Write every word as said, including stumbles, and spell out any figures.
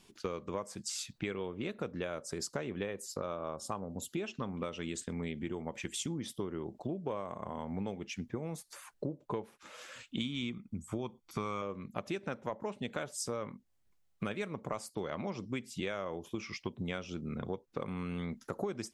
двадцать первого века для ЦСКА является самым успешным, даже если мы берем вообще всю историю клуба, много чемпионств, кубков. И вот ответ на этот вопрос, мне кажется, наверное, простой, а может быть, я услышу что-то неожиданное. Вот какое достижение